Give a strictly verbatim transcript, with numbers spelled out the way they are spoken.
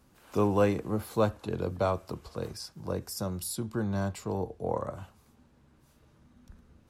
The light reflected about the place like some supernatural aura.